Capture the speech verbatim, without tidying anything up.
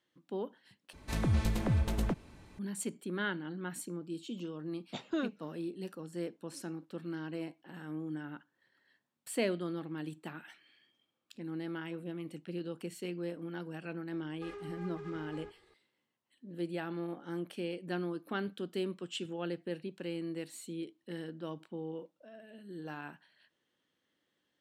una settimana, al massimo dieci giorni, e poi le cose possano tornare a una pseudo normalità, che non è mai, ovviamente il periodo che segue una guerra non è mai eh, normale. Vediamo anche da noi quanto tempo ci vuole per riprendersi eh, dopo eh, la